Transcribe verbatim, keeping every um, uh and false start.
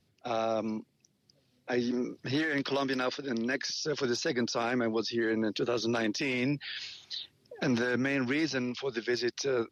Um, I'm here in Colombia now for the next uh, for the second time. I was here in uh, two thousand nineteen, and the main reason for the visit uh,